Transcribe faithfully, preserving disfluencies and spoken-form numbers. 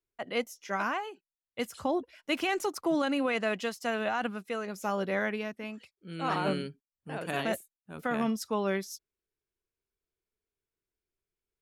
It's dry. It's cold. They canceled school anyway, though, just to, out of a feeling of solidarity, I think. Mm. Um, that okay. was nice. Okay. For homeschoolers.